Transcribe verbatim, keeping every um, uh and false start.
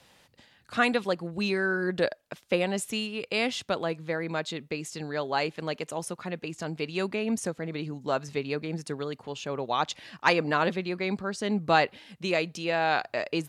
kind of like weird fantasy-ish, but like very much it based in real life. And like it's also kind of based on video games. So for anybody who loves video games, it's a really cool show to watch. I am not a video game person, but the idea is